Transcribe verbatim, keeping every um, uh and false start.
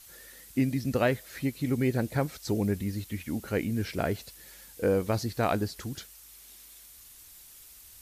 in diesen drei, vier Kilometern Kampfzone, die sich durch die Ukraine schleicht, äh, was sich da alles tut.